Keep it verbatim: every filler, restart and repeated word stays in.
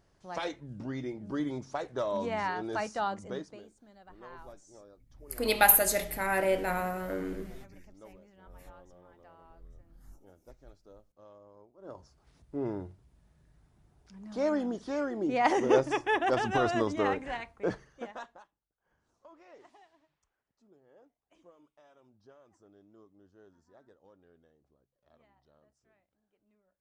like fight breeding, breeding fight dogs. Yeah, in fight dogs basement. in the basement of a house. You know, like, you know, Quindi basta cercare la... That kind of stuff. Uh, what else? Hmm. Carry me, carry me. Yeah. Well, that's, that's a personal story. Yeah, exactly. Yeah. Okay. Julianne from Adam Johnson in Newark, New Jersey. See, I get ordinary names like Adam yeah, Johnson. That's right.